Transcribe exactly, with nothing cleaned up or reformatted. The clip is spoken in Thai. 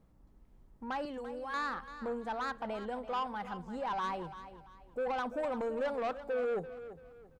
ไม่รู้ว่ามึงจะลากประเด็นเรื่องกล้องมาทำเหี้ยอะไรกูกำลังพูดกับมึงเรื่องรถกู